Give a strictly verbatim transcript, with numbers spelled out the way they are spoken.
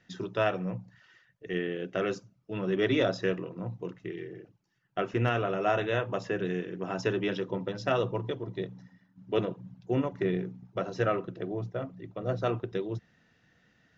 disfrutar, ¿no? Eh, tal vez uno debería hacerlo, ¿no? Porque al final, a la larga, va a ser, eh, vas a ser bien recompensado. ¿Por qué? Porque, bueno, uno, que vas a hacer algo que te gusta, y cuando haces algo que te gusta,